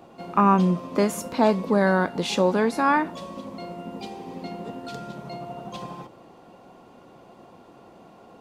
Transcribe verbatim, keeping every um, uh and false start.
on this peg where the shoulders are.